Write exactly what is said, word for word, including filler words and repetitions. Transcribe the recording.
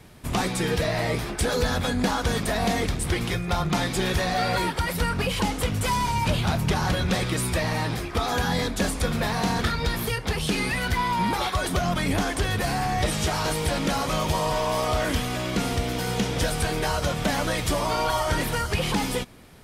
Fight today, till have another day. Speaking my mind today. My voice will be heard today. I've gotta make a stand, but I am just a man. I'm not superhuman. My voice will be heard today. It's just another war, just another family torn.